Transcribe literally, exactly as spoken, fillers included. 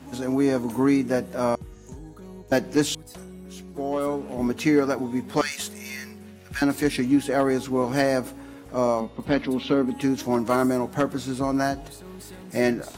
and we have agreed that uh, that this spoil or material that will be placed in the beneficial use areas will have uh, perpetual servitudes for environmental purposes on that. And